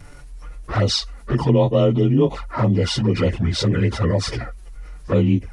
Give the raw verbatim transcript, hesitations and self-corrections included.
پس به کلاهبرداری و همدستی با جک میسن اعتراض کرد، ولی